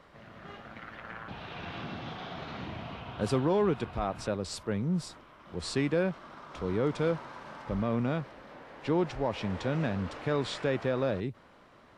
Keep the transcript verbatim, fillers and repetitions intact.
As Aurora departs Alice Springs, Waseda, Toyota, Pomona, George Washington and Cal State L A